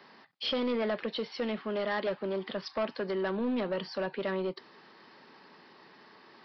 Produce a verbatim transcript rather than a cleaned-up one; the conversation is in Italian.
Scene della processione funeraria con il trasporto della mummia verso la piramide